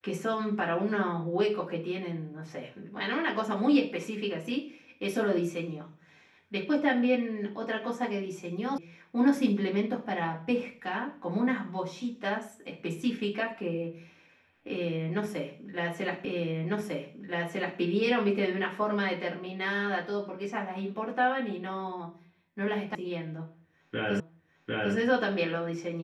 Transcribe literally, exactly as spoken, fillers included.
que son para unos huecos que tienen, no sé, bueno, una cosa muy específica así, eso lo diseñó. Después también otra cosa que diseñó, unos implementos para pesca, como unas bollitas específicas que, eh, no sé, la, se, las, eh, no sé la, se las pidieron, viste, de una forma determinada, todo, porque esas las importaban y no, no las están siguiendo. Claro, entonces, claro. entonces eso también lo diseñó.